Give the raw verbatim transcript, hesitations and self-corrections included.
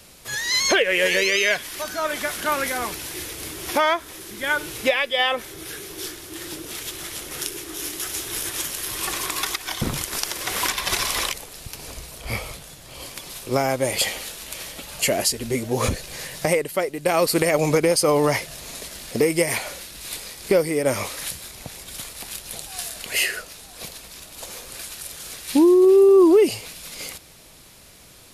Hey, yeah, yeah, yeah, yeah, yeah. What collar you got, collar you got on? Huh? You got him? Yeah, I got him. Live action. Tri-City big boy. I had to fight the dogs for that one, but that's all right. They got him. Go ahead on. Woo-wee.